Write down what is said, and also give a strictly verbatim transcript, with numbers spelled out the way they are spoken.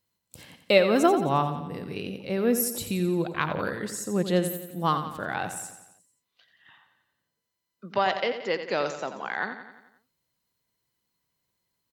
It was a long movie. It was two hours, which is long for us. But it did go somewhere.